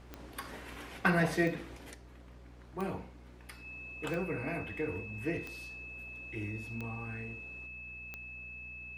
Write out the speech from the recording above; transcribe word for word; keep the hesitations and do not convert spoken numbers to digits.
And I said, well, with over an hour to go, this is my